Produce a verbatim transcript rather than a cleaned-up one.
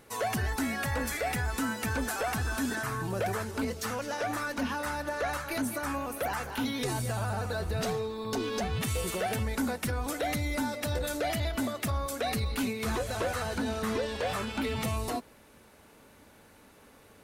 मधुबन के छोला माझावारा के समोसा खिया रजऊ, घर में कचौड़ी घर में पकौड़ी खिया रजऊ हमके।